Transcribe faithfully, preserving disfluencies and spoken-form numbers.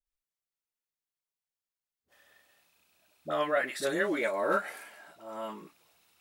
Alrighty, so here we are. Um,